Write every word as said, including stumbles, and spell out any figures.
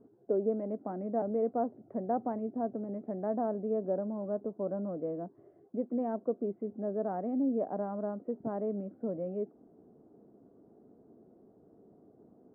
तो ये मैंने पानी डाल, मेरे पास ठंडा पानी था तो मैंने ठंडा डाल दिया, गर्म होगा तो फ़ौरन हो जाएगा। जितने आपको पीसेस नज़र आ रहे हैं ना, ये आराम आराम से सारे मिक्स हो जाएंगे।